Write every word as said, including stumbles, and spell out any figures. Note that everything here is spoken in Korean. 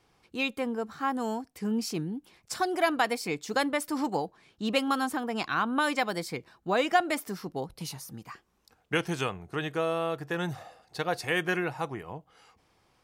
일 등급 한우 등심 천 그램 받으실 주간베스트 후보, 이백만 원 상당의 안마의자 받으실 월간베스트 후보 되셨습니다. 몇 해 전, 그러니까 그때는 제가 제대를 하고요.